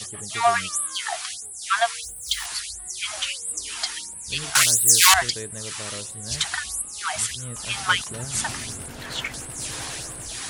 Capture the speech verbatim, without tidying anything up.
这边就给你。Ini para się tutaj do jednego, dwa rośliny. Nie jest aż tak źle.